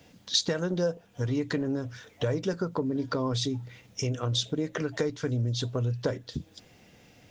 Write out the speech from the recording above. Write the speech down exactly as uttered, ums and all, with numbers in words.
stellende rekeninge, duidelike kommunikasie en aanspreeklikheid van die munisipaliteit.